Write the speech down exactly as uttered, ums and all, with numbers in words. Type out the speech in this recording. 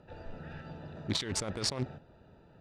You sure it's not this one?